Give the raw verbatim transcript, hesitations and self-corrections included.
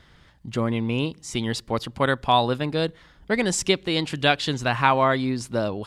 Joining me, senior sports reporter Paul Livingood. We're going to skip the introductions, the how are yous, the